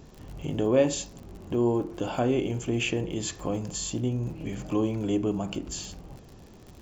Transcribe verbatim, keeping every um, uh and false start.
in the west though the higher inflation is coinciding with glowing labour markets